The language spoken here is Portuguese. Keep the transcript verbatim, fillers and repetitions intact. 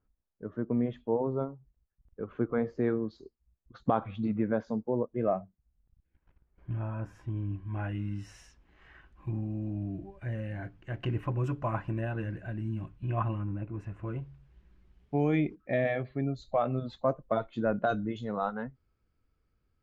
Eu fui com minha esposa, eu fui conhecer os, os parques de diversão por lá- de lá. Ah, sim, mas o, é, aquele famoso parque, né? Ali, ali em em Orlando, né? Que você foi. Fui, é, eu fui nos, qua- nos quatro parques da, da Disney lá, né?